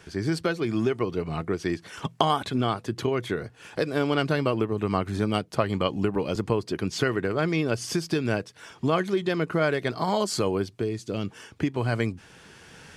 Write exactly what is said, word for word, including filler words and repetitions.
especially liberal democracies, ought not to torture. And, and when I'm talking about liberal democracy, I'm not talking about liberal as opposed to conservative. I mean a system that's largely democratic and also is based on people having